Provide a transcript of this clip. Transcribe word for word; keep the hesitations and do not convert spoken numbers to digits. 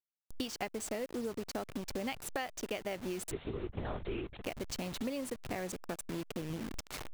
Each episode, we will be talking to an expert to get their views to see what we can all do to get the change millions of carers across the U K need.